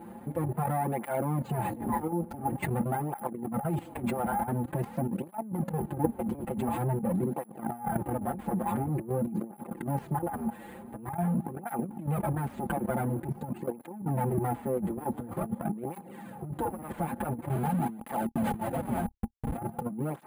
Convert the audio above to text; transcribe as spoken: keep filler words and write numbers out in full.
dan para negara Jahlu turut cemerlang apabila meraih kejuaraan kesembilan berturut-turut di kejohanan badminton antarabangsa Bahrain dua ribu empat belas malam. Pemenang ingat emas Sukan Paralimpik Tokyo itu mengambil masa dua puluh empat minit untuk mengesahkan kemenangan ke atas hadapan. Bartolomeu